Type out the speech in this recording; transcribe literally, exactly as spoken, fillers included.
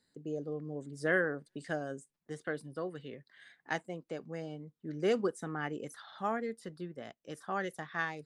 to be a little more reserved because this person is over here. I think that when you live with somebody, it's harder to do that. It's harder to hide